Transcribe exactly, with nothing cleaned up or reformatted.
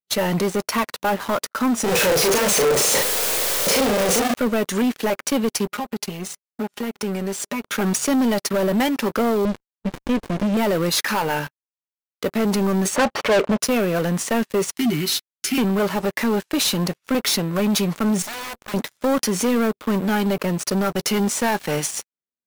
and is attacked by hot concentrated acids. Infrared reflectivity properties, reflecting in a spectrum similar to elemental gold, give a yellowish color. Depending on the substrate material and surface finish, tin will have a coefficient of friction ranging from zero point four to zero point nine against another tin surface.